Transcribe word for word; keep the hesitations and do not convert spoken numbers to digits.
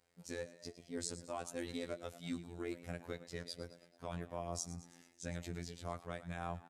to, to hear some thoughts there. You gave a, a few great kind of quick tips with calling your boss and saying I'm too busy to talk right now.